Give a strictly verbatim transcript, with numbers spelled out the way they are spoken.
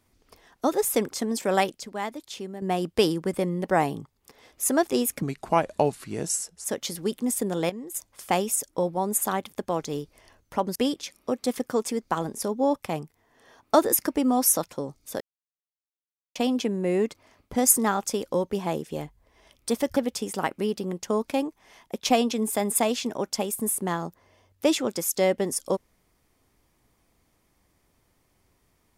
Other symptoms relate to where the tumour may be within the brain. Some of these can be quite obvious, such as weakness in the limbs, face or one side of the body, problems with speech or difficulty with balance or walking. Others could be more subtle, such as change in mood, personality or behaviour, difficulties like reading and talking, a change in sensation or taste and smell, visual disturbance or